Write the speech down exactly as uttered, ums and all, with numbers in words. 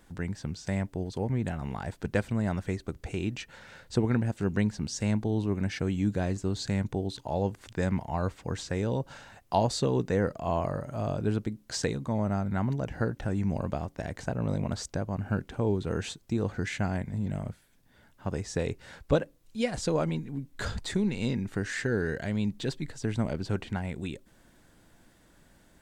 bring some samples, or maybe not on live, but definitely on the Facebook page. So we're going to have to bring some samples. We're going to show you guys those samples. All of them are for sale. Also, there are uh, there's a big sale going on, and I'm going to let her tell you more about that because I don't really want to step on her toes or steal her shine, you know, if, how they say. But yeah, so I mean, tune in for sure. I mean, just because there's no episode tonight, we